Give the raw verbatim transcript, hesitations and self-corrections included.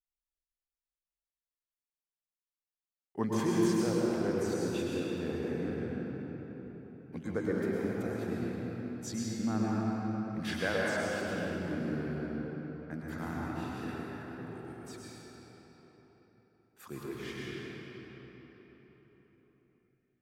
Und finster plötzlich wird der Himmel, und über dem Theaterklee zieht man in schwärzlichen Himmel ein Kranich. Friedrich Schill.